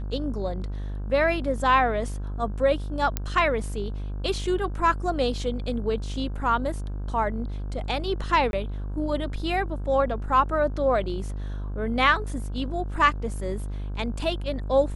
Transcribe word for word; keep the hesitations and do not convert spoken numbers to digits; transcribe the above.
England, very desirous of breaking up piracy, issued a proclamation in which he promised pardon to any pirate who would appear before the proper authorities, renounce his evil practices, and take an oath